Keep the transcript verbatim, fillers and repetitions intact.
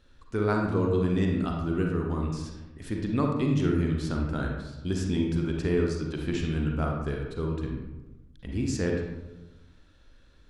The landlord of an inn up the river once, if it did not injure him sometimes, listening to the tales that the fishermen about there told him. And he said,